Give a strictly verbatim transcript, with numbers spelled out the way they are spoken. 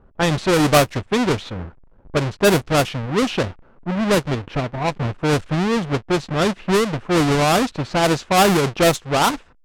I am sorry about your finger, sir, but instead of thrashing Russia, would you like me to chop off my four fingers with this knife here before your eyes to satisfy your just wrath?